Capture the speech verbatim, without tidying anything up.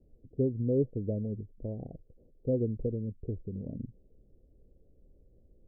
kills most of them with his paws, seldom putting a puss in one.